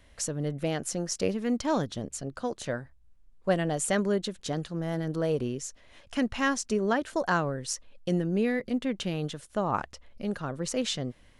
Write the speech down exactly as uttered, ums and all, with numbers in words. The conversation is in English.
of an advancing state of intelligence and culture, when an assemblage of gentlemen and ladies can pass delightful hours in the mere interchange of thought in conversation,